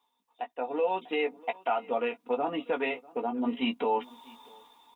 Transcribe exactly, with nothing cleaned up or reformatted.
একটা হলো যে একটা দলের প্রধান হিসাবে প্রধানমন্ত্রী তো